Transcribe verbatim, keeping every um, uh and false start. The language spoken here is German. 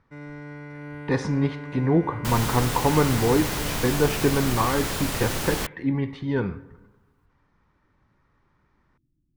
Dessen nicht genug, man kann Common Voice Spenderstimmen nahezu perfekt imitieren.